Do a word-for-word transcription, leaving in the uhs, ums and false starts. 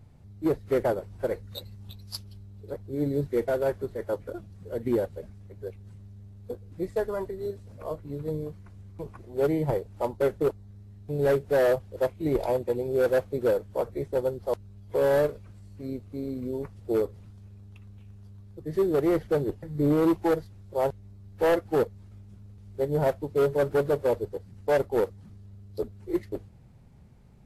Yes, data guard, correct. correct. We will use data guard to set up the uh, D R file. Exactly. So disadvantages of using very high compared to like uh, roughly I am telling you a rough figure forty-seven thousand per C P U core. So this is very expensive. Dual core per core. Then you have to pay for both the processors per core. So it's good.